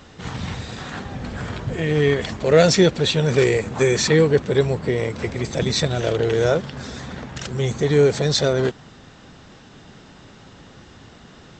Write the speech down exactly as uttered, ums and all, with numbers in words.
Eh, por ahora han sido expresiones de, de deseo que esperemos que, que cristalicen a la brevedad. El Ministerio de Defensa debe